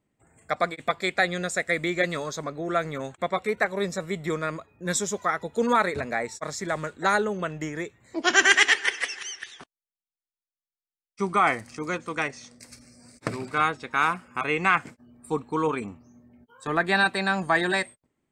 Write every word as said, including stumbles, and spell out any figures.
Kapag ipakita nyo na sa kaibigan nyo o sa magulang nyo, papakita ko rin sa video na nasusuka ako. Kunwari lang guys, para sila lalong mandiri. Sugar. Sugar to guys. Sugar, tsaka harina. Food coloring. So lagyan natin ng violet.